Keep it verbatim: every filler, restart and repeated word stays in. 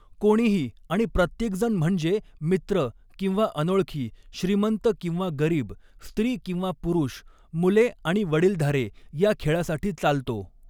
कोणीही आणि प्रत्येकजण म्हणजे मित्र किंवा अनोळखी, श्रीमंत किंवा गरीब, स्त्री किंवा पुरुष, मुले आणि वडीलधारे या खेळासाठी चालतो.